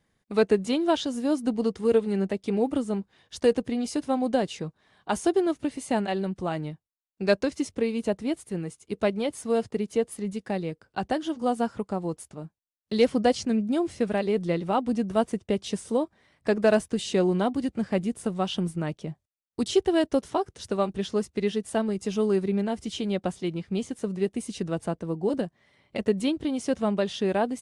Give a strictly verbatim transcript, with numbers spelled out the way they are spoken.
В этот день ваши звезды будут выровнены таким образом, что это принесет вам удачу, особенно в профессиональном плане. Готовьтесь проявить ответственность и поднять свой авторитет среди коллег, а также в глазах руководства. Лев, удачным днем в феврале для Льва будет двадцать пятое число, когда растущая луна будет находиться в вашем знаке. Учитывая тот факт, что вам пришлось пережить самые тяжелые времена в течение последних месяцев две тысячи двадцатого года, этот день принесет вам большие радости